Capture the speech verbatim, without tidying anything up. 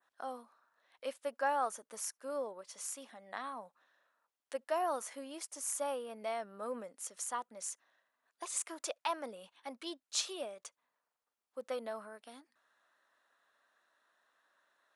Oh, if the girls at the school were to see her now, the girls who used to say in their moments of sadness, "Let us go to Emily and be cheered," would they know her again?